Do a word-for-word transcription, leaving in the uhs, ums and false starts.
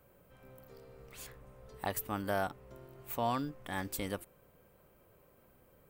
expand the font and change the